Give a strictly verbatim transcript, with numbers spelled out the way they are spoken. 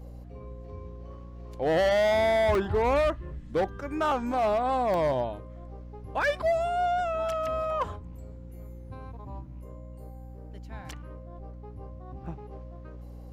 오 이걸? 너 끝나 인마. 아이고